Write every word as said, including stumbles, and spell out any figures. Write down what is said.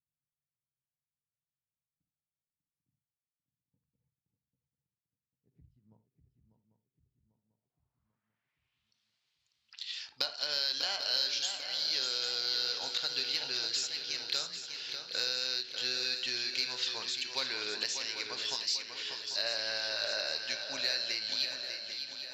Bah, euh, là, euh, je suis euh, en train de lire le cinquième tome euh, de, de Game of Thrones. Tu vois le, la série Game of Thrones. Euh, du coup, là, les livres.